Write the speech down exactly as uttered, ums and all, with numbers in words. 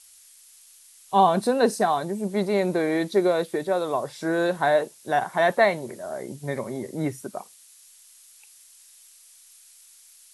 哦，真的像，就是毕竟对于这个学校的老师还来还来带你的那种意意思吧。